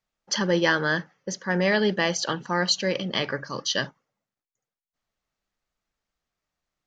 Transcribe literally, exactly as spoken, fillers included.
Tabayama is primarily based on forestry and agriculture.